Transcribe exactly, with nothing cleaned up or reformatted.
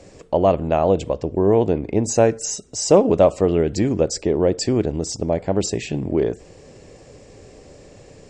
a lot of knowledge about the world and insights. So without further ado, let's get right to it and listen to my conversation with